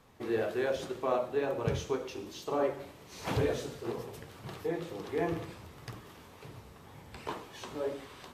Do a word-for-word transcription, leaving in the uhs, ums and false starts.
There, there's the part there where I switch and strike. There's the throat. Okay, so again, strike.